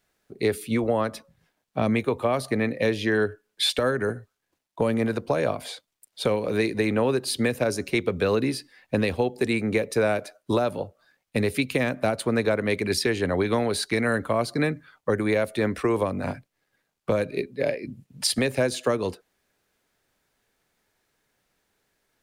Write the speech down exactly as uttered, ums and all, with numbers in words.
if you want uh, Mikko Koskinen as your starter going into the playoffs. So they, they know that Smith has the capabilities, and they hope that he can get to that level. And if he can't, that's when they got to make a decision. Are we going with Skinner and Koskinen, or do we have to improve on that? But it, uh, Smith has struggled.